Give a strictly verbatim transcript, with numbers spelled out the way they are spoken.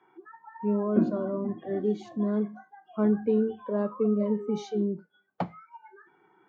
revolves around traditional hunting, trapping, and fishing.